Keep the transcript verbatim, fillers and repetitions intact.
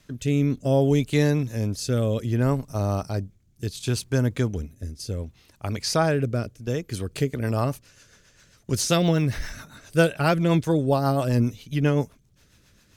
team all weekend, and so you know, uh, I it's just been a good one, and so I'm excited about today because we're kicking it off with someone that I've known for a while, and you know,